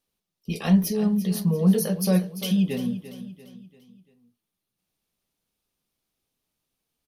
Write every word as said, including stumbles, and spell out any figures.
Die Anziehung des Mondes erzeugt Tiden.